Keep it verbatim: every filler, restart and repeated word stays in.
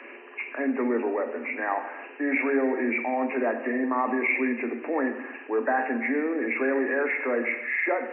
and deliver weapons. Now, Israel is on to that game, obviously, to the point where back in June, Israeli airstrikes shut